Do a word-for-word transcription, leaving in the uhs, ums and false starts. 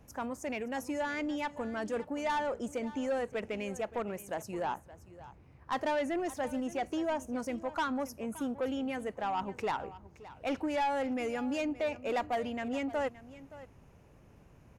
Buscamos tener una ciudadanía con mayor cuidado y sentido de pertenencia por nuestra ciudad. A través de nuestras iniciativas nos enfocamos en cinco líneas de trabajo clave: el cuidado del medio ambiente, el apadrinamiento de